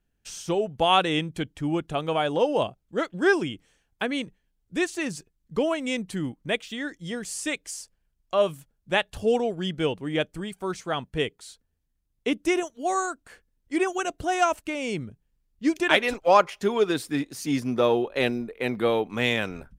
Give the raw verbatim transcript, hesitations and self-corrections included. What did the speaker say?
so bought into Tua Tagovailoa. R- really. I mean, this is going into next year, year six of that total rebuild where you had three first-round picks. It didn't work. You didn't win a playoff game. You did. I didn't t- watch Tua this th- season, though, and and go, man,